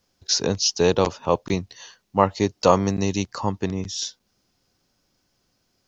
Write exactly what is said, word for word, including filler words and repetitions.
instead of helping market-dominating companies.